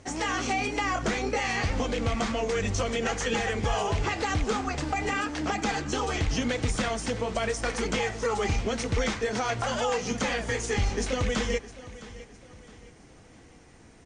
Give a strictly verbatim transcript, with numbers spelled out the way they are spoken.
Stop hating now, bring that. Put me my mama ready, told me not to let him go. I got through it, but now I gotta do it. You make it sound simple, but it's not to get through it. Once you break their heart, uh-oh, you can't fix it. It's not really